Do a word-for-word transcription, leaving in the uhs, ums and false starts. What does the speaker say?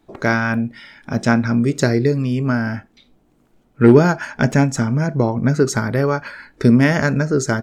การอาจารย์ทำวิจัยเรื่องนี้มาหรือว่าอาจารย์สามารถบอกนักศึกษาได้ว่าถึงแม้นักศึกษา